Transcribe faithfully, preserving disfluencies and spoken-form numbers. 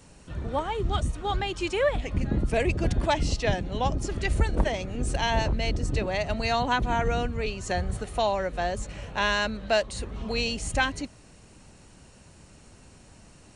Why? What's what made you do it? Very good question. Lots of different things uh, made us do it, and we all have our own reasons, the four of us. Um, but we started